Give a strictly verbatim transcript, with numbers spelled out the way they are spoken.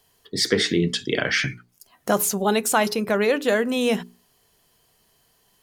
especially into the ocean. That's one exciting career journey.